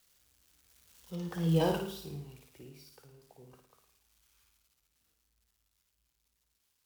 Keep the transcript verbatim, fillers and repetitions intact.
многоярусная альпийская горка.